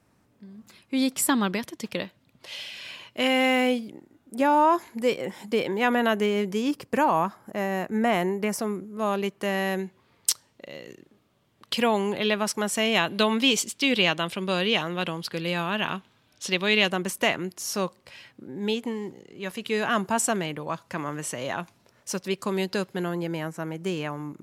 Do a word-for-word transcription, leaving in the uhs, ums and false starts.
Mm. Hur gick samarbetet tycker du? Eh, ja, det, det, jag menar det, det gick bra. Eh, men det som var lite eh, krång, eller vad ska man säga, de visste ju redan från början vad de skulle göra. Så det var ju redan bestämt. Så min, jag fick ju anpassa mig då, kan man väl säga. Så att vi kom ju inte upp med någon gemensam idé om